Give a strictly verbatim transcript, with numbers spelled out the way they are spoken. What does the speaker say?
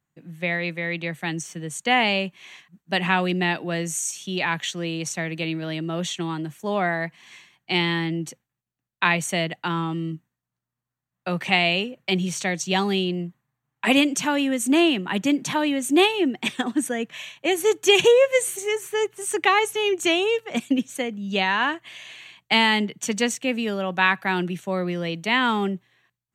very, very dear friends to this day. But how we met was he actually started getting really emotional on the floor. And I said, um, okay. And he starts yelling, I didn't tell you his name. I didn't tell you his name. And I was like, is it Dave? Is, is, the, is the guy's name Dave? And he said, yeah. And to just give you a little background before we laid down,